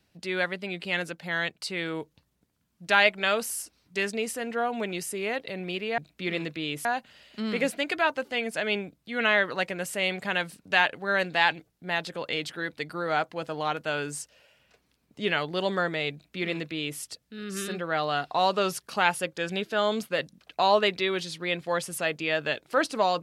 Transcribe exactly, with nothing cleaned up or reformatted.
do everything you can as a parent to diagnose Disney syndrome when you see it in media, Beauty and the Beast. Mm. Because think about the things, I mean, you and I are like in the same kind of, that we're in that magical age group that grew up with a lot of those, you know, Little Mermaid, Beauty and the Beast, mm-hmm. Cinderella, all those classic Disney films that all they do is just reinforce this idea that, first of all,